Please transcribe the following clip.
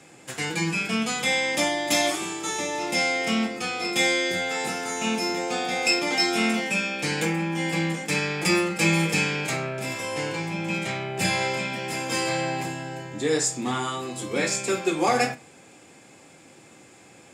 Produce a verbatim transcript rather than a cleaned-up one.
Just miles west of the water.